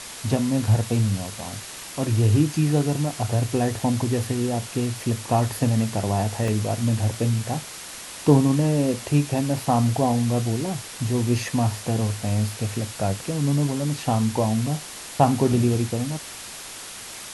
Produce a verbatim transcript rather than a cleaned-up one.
जब मैं घर पे नहीं होता हूँ। और यही चीज़ अगर मैं अदर प्लेटफॉर्म को, जैसे ये आपके फ्लिपकार्ट से मैंने करवाया था, एक बार मैं घर पे नहीं था, तो उन्होंने ठीक है मैं शाम को आऊँगा बोला। जो विश मास्टर होते हैं इसके फ्लिपकार्ट के, उन्होंने बोला मैं शाम को आऊँगा, शाम को डिलीवरी करूँगा।